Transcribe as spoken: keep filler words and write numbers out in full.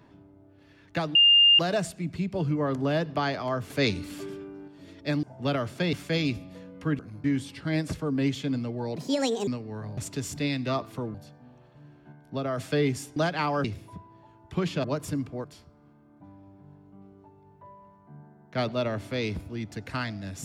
God, let us be people who are led by our faith, and let our faith, faith produce transformation in the world, healing in the world, to stand up for. Let our faith, let our faith push up what's important. God, let our faith lead to kindness.